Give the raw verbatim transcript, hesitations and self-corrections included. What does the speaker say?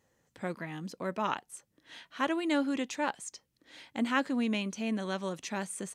programs, or bots? How do we know who to trust? And how can we maintain the level of trust